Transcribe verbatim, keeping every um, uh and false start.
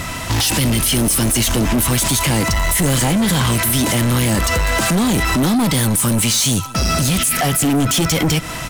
Spendet vierundzwanzig Stunden Feuchtigkeit. Für reinere Haut wie erneuert. Neu, Normodern von Vichy. Jetzt als limitierte Entdeckung.